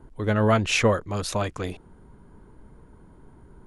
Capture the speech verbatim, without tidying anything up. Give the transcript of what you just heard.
We're going to run short, most likely.